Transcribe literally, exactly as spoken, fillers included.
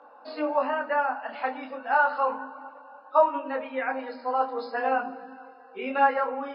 يفسر هذا الحديث الآخر قول النبي عليه الصلاة والسلام فيما يروي